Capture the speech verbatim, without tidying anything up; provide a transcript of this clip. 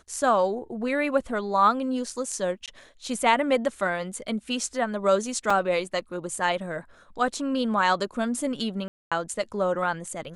So, weary with her long and useless search, she sat amid the ferns and feasted on the rosy strawberries that grew beside her, watching meanwhile the crimson evening clouds that glowed around the setting